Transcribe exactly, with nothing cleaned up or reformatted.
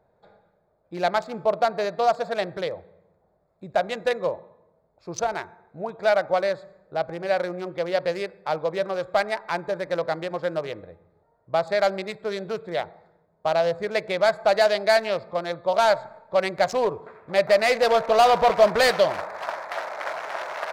y la más importante de todas es el empleo. Y también tengo, Susana, muy clara cuál es la primera reunión que voy a pedir al Gobierno de España antes de que lo cambiemos en noviembre. Va a ser al ministro de Industria para decirle que basta ya de engaños con el Cogas, con Encasur. Me tenéis de vuestro lado por completo.